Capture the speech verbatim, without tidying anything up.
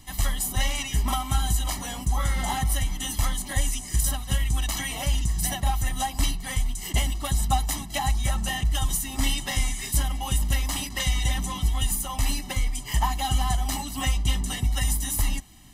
First lady, my mind's in a win world. I tell you this verse crazy. seven thirty with a three eighty. Step out flavor like meat gravy. Any questions about two cocky? I better come and see me, baby. Tell them boys to pay me, baby. That Rolls Royce is on me, baby. I got a lot of moves making, plenty places to see.